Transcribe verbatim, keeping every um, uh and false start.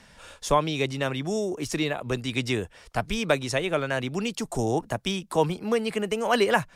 Suami gaji enam ribu, isteri nak berhenti kerja. Tapi bagi saya kalau enam ribu ni cukup, tapi komitmennya kena tengok balik lah.